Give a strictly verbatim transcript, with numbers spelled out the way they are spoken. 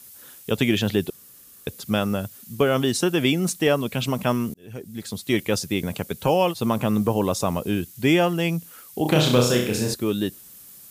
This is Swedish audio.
Jag tycker det känns lite men börjar han visa lite vinst igen, då kanske man kan liksom styrka sitt egna kapital så man kan behålla samma utdelning och kanske bara sänka sin skuld lite.